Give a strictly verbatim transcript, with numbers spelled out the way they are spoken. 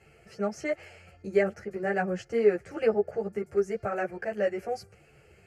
financier. Hier, le tribunal a rejeté tous les recours déposés par l'avocat de la défense